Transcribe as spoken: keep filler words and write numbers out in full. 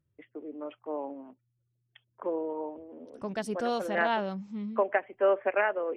estuvimos con... Con, con casi bueno, todo cerrado. La, uh-huh. Con casi todo cerrado